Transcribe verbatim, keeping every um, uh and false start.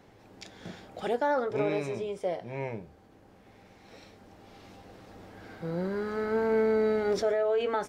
これからのプロレス人生、うんうん、うーんそれを今